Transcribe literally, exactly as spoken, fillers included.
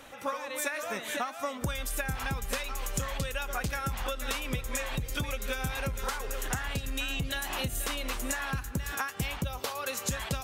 protesting. I'm from Williamstown all day. Throw it up like I'm bulimic, living through the gutter route. I ain't need nothing scenic, nah. I ain't the hardest, just the